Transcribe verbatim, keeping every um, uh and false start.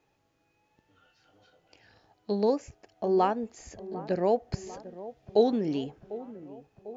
lost lands дропс онли